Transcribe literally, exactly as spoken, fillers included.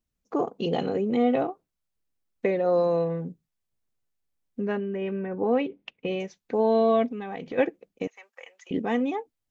y gano dinero, pero donde me voy es por Nueva York, es en Pensilvania.